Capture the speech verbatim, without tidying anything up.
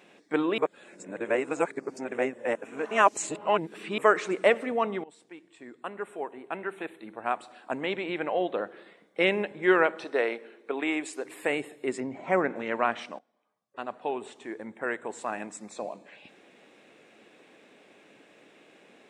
believe on virtually everyone you will speak to, under forty, under fifty perhaps, and maybe even older, in Europe today, believes that faith is inherently irrational and opposed to empirical science and so on.